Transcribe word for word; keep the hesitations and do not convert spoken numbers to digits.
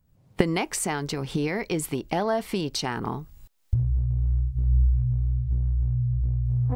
The next sound you'll hear is the L F E channel.